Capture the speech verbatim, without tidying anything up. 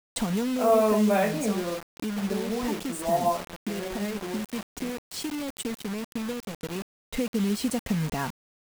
전용 로봇가이면서 인도, 파키스탄, 네팔, 이집트, 시리아 출신의 근로자들이 퇴근을 시작합니다.